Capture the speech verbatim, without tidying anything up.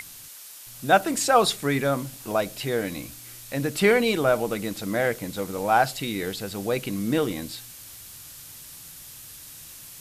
Nothing sells freedom like tyranny, and the tyranny leveled against Americans over the last two years has awakened millions